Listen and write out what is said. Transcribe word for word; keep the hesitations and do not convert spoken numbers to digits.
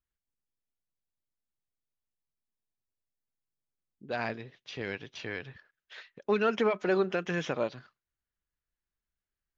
Dale, chévere, chévere. Una última pregunta antes de cerrar.